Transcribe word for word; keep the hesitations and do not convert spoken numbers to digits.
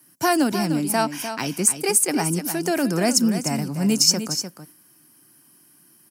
푸파놀이 하면서 아이들 스트레스를 많이 풀도록 놀아줍니다라고 보내주셨거든요.